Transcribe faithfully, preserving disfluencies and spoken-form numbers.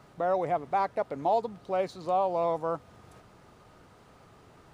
barrel. We have it backed up in multiple places all over.